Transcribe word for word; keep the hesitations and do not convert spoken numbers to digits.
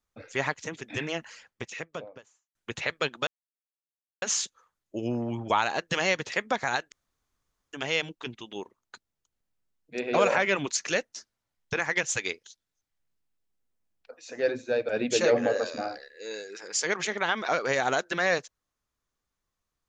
في حاجتين في الدنيا بتحبك اه. بس، بتحبك بس، و- وعلى قد ما هي بتحبك، على قد ما هي ممكن تضر. ايه هي اول بقى؟ حاجه الموتوسيكلات، تاني حاجه السجاير. السجاير ازاي؟ غريبه، مش دي اول مره اسمعها. السجاير بشكل عام، آه، هي على قد ما هي